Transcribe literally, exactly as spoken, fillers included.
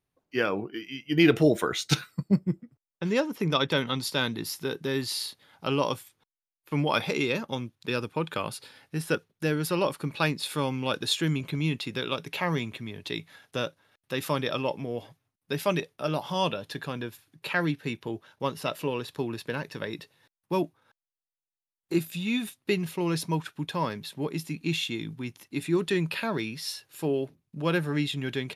you know, you need a pool first. And the other thing that I don't understand is that there's a lot of, from what I hear on the other podcasts, is that there is a lot of complaints from like the streaming community, that like the carrying community, that they find it a lot more, they find it a lot harder to kind of carry people once that flawless pool has been activated. Well, if you've been flawless multiple times, what is the issue with, if you're doing carries for whatever reason you're doing